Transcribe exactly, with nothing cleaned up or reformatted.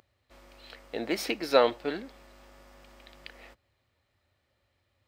In this example,